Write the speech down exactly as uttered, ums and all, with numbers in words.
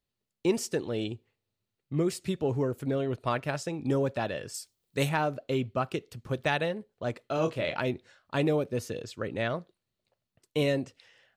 instantly, most people who are familiar with podcasting know what that is. They have a bucket to put that in. Like, okay, I, I know what this is right now. And